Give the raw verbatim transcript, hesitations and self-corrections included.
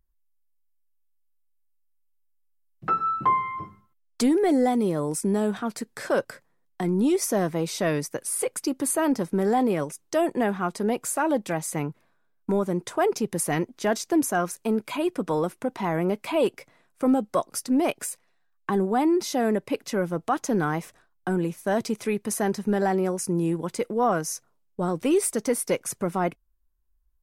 Do millennials know how to cook? A new survey shows that sixty percent of millennials don't know how to make salad dressing. More than twenty percent judge themselves incapable of preparing a cake from a boxed mix. And when shown a picture of a butter knife, only thirty-three percent of millennials knew what it was. While these statistics provide